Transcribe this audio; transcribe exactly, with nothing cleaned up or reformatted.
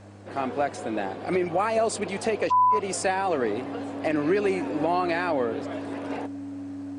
Complex than that. I mean, why else would you take a shitty salary and really long hours